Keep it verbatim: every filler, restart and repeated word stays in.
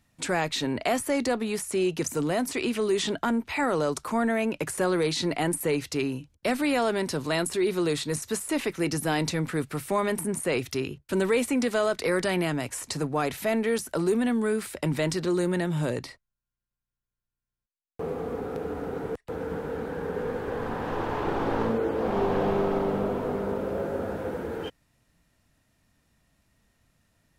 Traction, S A W C gives the Lancer Evolution unparalleled cornering, acceleration, and safety. Every element of Lancer Evolution is specifically designed to improve performance and safety, from the racing-developed aerodynamics to the wide fenders, aluminum roof, and vented aluminum hood.